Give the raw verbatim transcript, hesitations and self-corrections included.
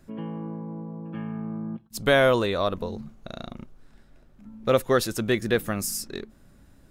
It's barely audible. Um, but of course it's a big difference